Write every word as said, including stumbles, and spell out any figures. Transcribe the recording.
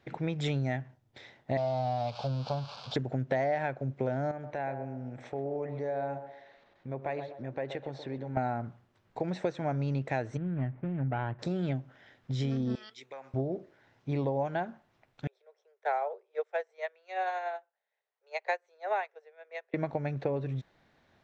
comidinha. É, com, com- tipo, com terra, com planta, com folha. Meu pai, meu pai tinha construído uma, como se fosse uma mini casinha, assim, um barraquinho de, Uhum. de bambu e lona aqui no quintal. E eu fazia a minha, minha casinha lá. Inclusive, a minha prima comentou outro dia.